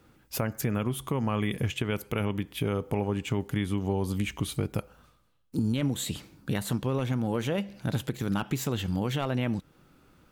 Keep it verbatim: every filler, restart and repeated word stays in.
sankcie na Rusko mali ešte viac prehlbiť polovodičovú krízu vo zvyšku sveta? Nemusí. Ja som povedal, že môže, respektíve napísal, že môže, ale nemusí.